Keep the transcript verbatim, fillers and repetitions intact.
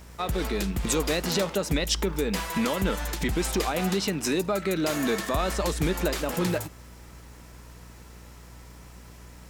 beginnen. So werde ich auch das Match gewinnen. Nonne, wie bist du eigentlich in Silber gelandet? War es aus Mitleid nach hundert...